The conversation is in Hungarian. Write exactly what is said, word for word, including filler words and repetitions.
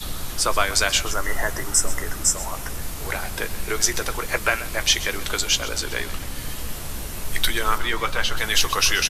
szabályozáshoz, ami heti huszonkét-huszonhat órát rögzített, akkor ebben nem sikerült közös nevezőre jutni. Itt ugye a riogatások ennél sokkal súlyos